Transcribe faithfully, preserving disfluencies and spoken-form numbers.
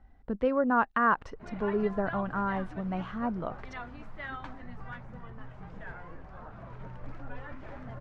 but they were not apt to believe their own eyes when they had looked.